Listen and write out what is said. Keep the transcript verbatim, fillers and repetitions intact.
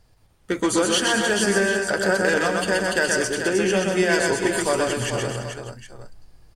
به گزارش الجزیره، قطر اعلام کرد که از ابتدای ژانویه از اوپک خارج می‌شود.